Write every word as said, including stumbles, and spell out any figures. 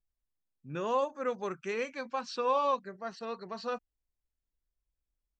No, pero ¿por qué? ¿Qué pasó? ¿Qué pasó? ¿Qué pasó?